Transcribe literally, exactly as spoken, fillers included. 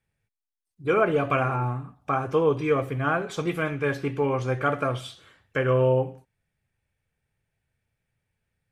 Yo lo haría para, para todo, tío. Al final son diferentes tipos de cartas, pero